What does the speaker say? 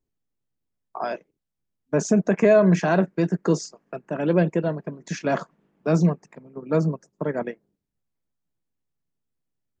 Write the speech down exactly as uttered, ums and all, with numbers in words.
ع- بس انت كده مش عارف بقيه القصه، فانت غالبا كده ما كملتش الاخر. لازم تكمله، لازم تتفرج عليه.